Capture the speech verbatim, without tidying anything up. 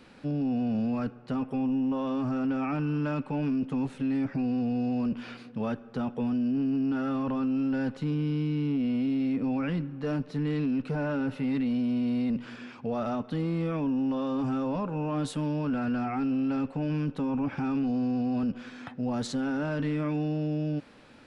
واتقوا الله لعلكم تفلحون واتقوا النار التي أعدت للكافرين وأطيعوا الله والرسول لعلكم ترحمون وسارعوا